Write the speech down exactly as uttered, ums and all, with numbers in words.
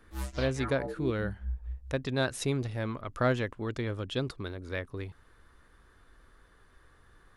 But as he got cooler, that did not seem to him a project worthy of a gentleman exactly.